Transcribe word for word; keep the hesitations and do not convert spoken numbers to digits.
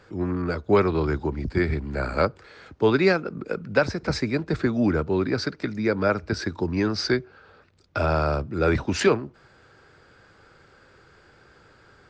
un acuerdo de comités en nada, podría darse esta siguiente figura. Podría ser que el día martes se comience a la discusión